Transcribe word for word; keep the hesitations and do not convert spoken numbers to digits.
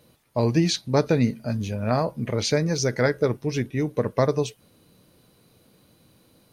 El disc va tenir, en general, ressenyes de caràcter positiu per part dels crítics.